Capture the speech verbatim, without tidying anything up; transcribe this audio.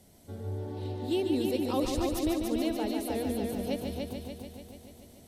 ये म्यूजिक आउटशॉट में होने वाली सर्वसम्मत है।